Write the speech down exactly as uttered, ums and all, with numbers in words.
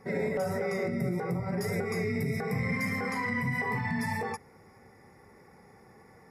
हरे